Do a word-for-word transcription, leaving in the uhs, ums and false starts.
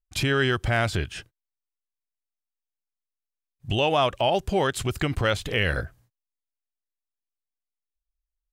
Interior passage. Blow out all ports with compressed air.